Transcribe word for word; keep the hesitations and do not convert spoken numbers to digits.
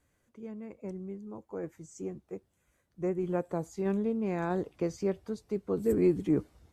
Tiene el mismo coeficiente de dilatación lineal que ciertos tipos de vidrio.